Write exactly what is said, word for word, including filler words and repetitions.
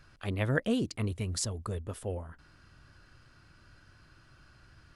I never ate anything so good before.